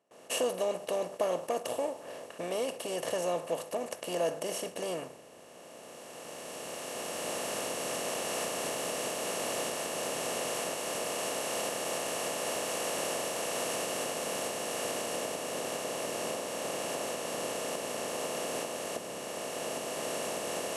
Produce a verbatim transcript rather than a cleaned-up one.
Chose dont on ne parle pas trop, mais qui est très importante, qui est la discipline.